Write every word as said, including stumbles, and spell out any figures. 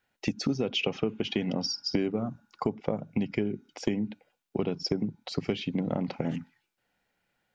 Die Zusatzstoffe bestehen aus Silber, Kupfer, Nickel, Zink oder Zinn zu verschiedenen Anteilen.